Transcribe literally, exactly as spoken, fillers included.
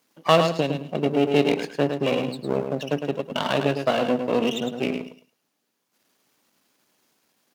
Austin, elevated express lanes were constructed on either side of the original freeway.